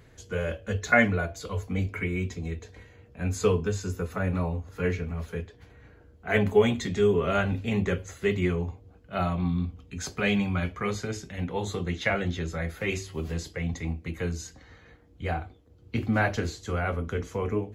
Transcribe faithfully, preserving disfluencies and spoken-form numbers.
the a time lapse of me creating it, and so this is the final version of it. I'm going to do an in-depth video um, explaining my process and also the challenges I faced with this painting, because yeah, it matters to have a good photo.